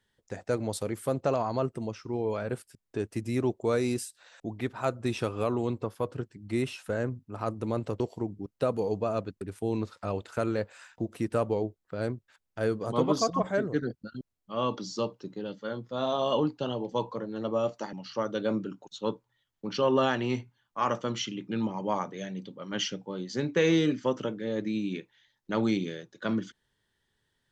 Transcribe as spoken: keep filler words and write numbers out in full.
بتحتاج مصاريف. فانت لو عملت مشروع وعرفت ت- تديره كويس وتجيب حد يشغله وانت في فترة الجيش، فاهم، لحد ما انت تخرج وتتابعه بقى بالتليفون او تخلي اخوك يتابعه، فاهم، هيبقى ما هتبقى خطوة بالظبط حلوة. كده فاهم. اه بالظبط كده فاهم. فقلت انا بفكر ان انا بقى افتح المشروع ده جنب الكورسات، وان شاء الله يعني ايه اعرف امشي الاتنين مع بعض، يعني تبقى ماشية كويس. انت ايه الفترة الجاية دي ناوي تكمل في